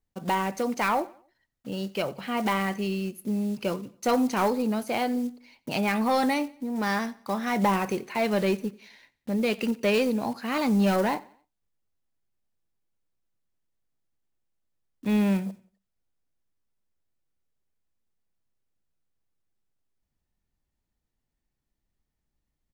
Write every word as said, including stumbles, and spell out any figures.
bà trông cháu. Thì kiểu hai bà thì ừm, kiểu trông cháu thì nó sẽ nhẹ nhàng hơn ấy, nhưng mà có hai bà thì thay vào đấy thì vấn đề kinh tế thì nó cũng khá là nhiều đấy. Ừ.